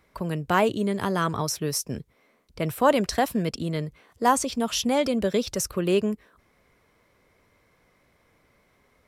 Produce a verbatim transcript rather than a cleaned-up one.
bei ihnen Alarm auslösten. Denn vor dem Treffen mit ihnen las ich noch schnell den Bericht des Kollegen